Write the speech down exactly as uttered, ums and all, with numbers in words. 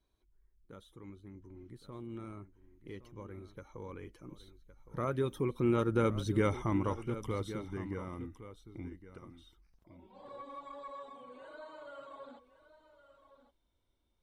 Dasturimizning bugungi sonini e'tiboringizga havola etamiz. Radio to'lqinlarida bizga hamrohlik qilasiz degan umiddamiz.